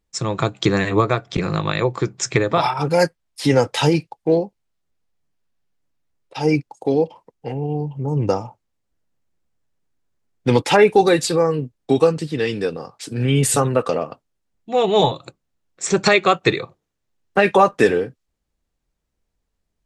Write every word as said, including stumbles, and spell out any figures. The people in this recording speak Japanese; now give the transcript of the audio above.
その楽器だね、和楽器の名前をくっつければ、和楽器の太鼓太鼓おー、なんだでも太鼓が一番五感的にはいいんだよな。に、さんだから。もうもう、それ太鼓合ってるよ。太鼓合ってる